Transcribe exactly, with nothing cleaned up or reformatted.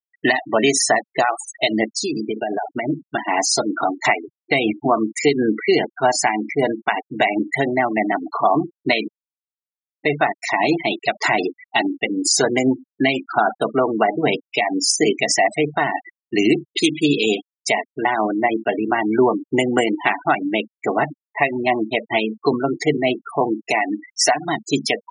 และบริษัท Gulf Energy Development มหาชนของไทยได้ร่วมทุนเพื่อก่อสร้างเขื่อนปากแบงเทิงแนวแม่น้ำของในไปฝากขายให้กับไทยอันเป็นส่วนหนึ่งในข้อตกลงว่าด้วยการซื้อกระแสไฟฟ้าหรือ พี พี เอ จากลาวในปริมาณรวม หนึ่งพันห้าร้อย เมกะวัตต์ทั้งยังเฮ็ดให้กลุ่มลงทุนในโครงการสามารถที่จะ